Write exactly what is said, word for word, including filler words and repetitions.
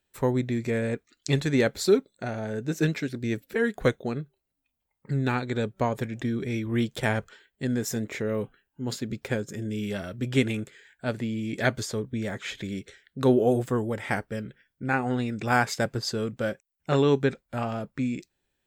before we do get into the episode, uh, this intro is going to be a very quick one. I'm not going to bother to do a recap in this intro, mostly because in the uh, beginning of the episode, we actually go over what happened, not only in the last episode, but a little bit uh, be